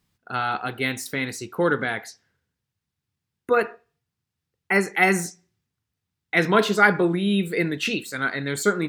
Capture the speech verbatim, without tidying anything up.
uh, against fantasy quarterbacks. But as as as much as I believe in the Chiefs, and, I, and there's certainly